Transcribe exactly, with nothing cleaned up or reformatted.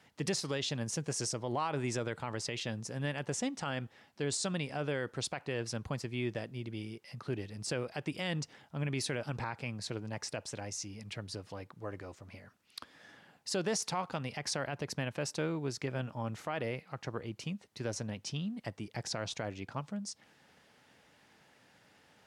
the distillation and synthesis of a lot of these other conversations. And then at the same time, there's so many other perspectives and points of view that need to be included. And so at the end, I'm going to be sort of unpacking sort of the next steps that I see in terms of like where to go from here. So this talk on the X R Ethics Manifesto was given on Friday, October eighteenth, twenty nineteen at the X R Strategy Conference.